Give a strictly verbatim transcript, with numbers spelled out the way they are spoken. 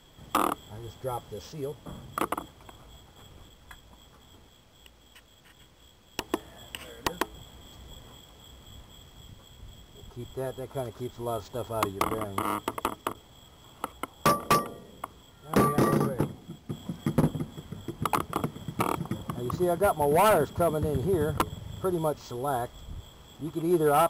I just dropped the seal. There it is. Keep that. That kind of keeps a lot of stuff out of your bearings. Now you see I got my wires coming in here pretty much select. You could either opt